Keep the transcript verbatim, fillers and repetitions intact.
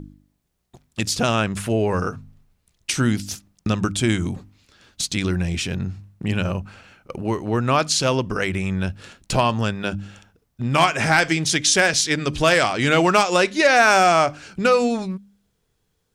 It's time for truth number two, Steeler Nation. You know, we're, we're not celebrating Tomlin not having success in the playoff. You know, we're not like, yeah, no